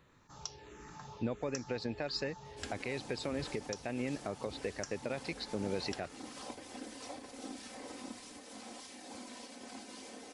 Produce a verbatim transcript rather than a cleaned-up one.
No poden presentar-se aquelles persones que pertanyen al cos de catedràtics d'universitat.